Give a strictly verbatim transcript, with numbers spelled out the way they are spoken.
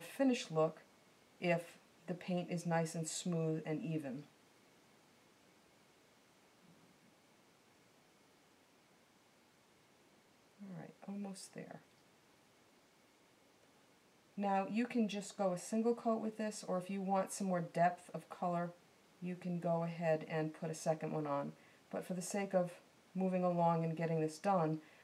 finished look if the paint is nice and smooth and even. Alright, almost there. Now you can just go a single coat with this, or if you want some more depth of color, you can go ahead and put a second one on. But for the sake of moving along and getting this done,